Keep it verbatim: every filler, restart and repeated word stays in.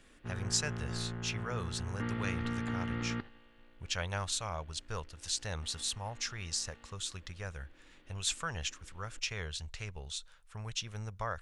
Having said this, she rose and led the way into the cottage, which I now saw was built of the stems of small trees set closely together, and was furnished with rough chairs and tables from which even the bark